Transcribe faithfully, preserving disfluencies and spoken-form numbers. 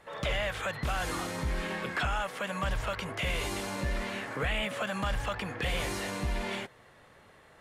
Air for the bottle, a car for the motherfucking dead, rain for the motherfucking bands.